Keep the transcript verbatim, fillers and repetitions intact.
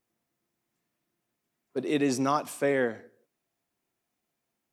But it is not fair